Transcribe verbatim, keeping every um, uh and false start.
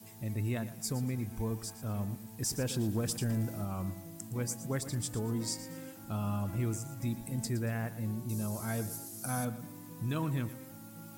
and he had so many books, um, especially Western um, West, Western stories. Um, he was deep into that, and you know, I've I've known him